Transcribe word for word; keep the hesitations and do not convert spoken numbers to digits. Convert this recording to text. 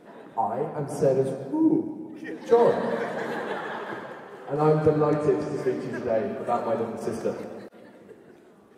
I am Sarah's ooh, John. And I'm delighted to speak to you today about my little sister.